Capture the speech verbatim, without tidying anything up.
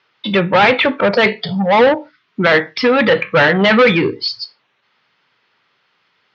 To the right to protect the whole were two that were never used.